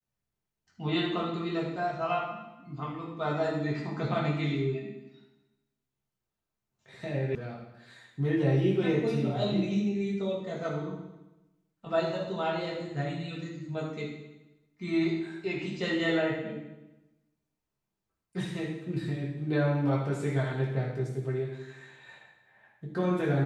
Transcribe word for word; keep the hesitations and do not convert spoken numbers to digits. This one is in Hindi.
मुझे तो कभी-कभी लगता है साला हम लोग पैदा इस ब्रेकअप करवाने के लिए हुए हैं। अरे राम! मिल जाएगी कोई यार कोई अच्छी लॉयल वाली। मिल ही नहीं रही तो और कैसा बोलूँ? अब भाई साहब तुम्हारे ऐसे धनी नहीं होते किस्मत के कि एक ही चल जाए लाइफ में। हम वापस से गाने पे आते हैं उससे बढ़िया। कौन सा गाना